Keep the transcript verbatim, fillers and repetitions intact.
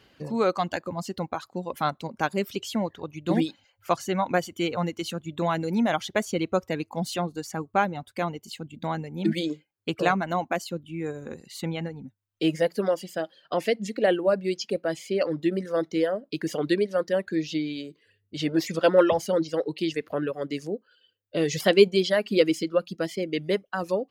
Du coup, euh, quand tu as commencé ton parcours, enfin ta réflexion autour du don, oui. forcément, bah, c'était, on était sur du don anonyme. Alors, je ne sais pas si à l'époque, tu avais conscience de ça ou pas, mais en tout cas, on était sur du don anonyme. Oui. Et que là, ouais. maintenant, on passe sur du euh, semi-anonyme. Exactement, c'est ça. En fait, vu que la loi bioéthique est passée en deux mille vingt et un et que c'est en deux mille vingt et un que j'ai, je me suis vraiment lancée en disant « Ok, je vais prendre le rendez-vous », euh, je savais déjà qu'il y avait ces lois qui passaient, mais même avant,